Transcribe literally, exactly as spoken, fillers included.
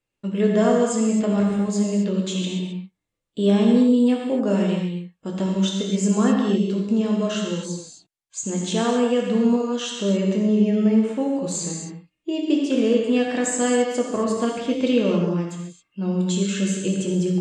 Наблюдала за метаморфозами дочери, и они меня пугали, потому что без магии тут не обошлось. Сначала я думала, что это невинные фокусы, и пятилетняя красавица просто обхитрила мать, научившись этим диковинным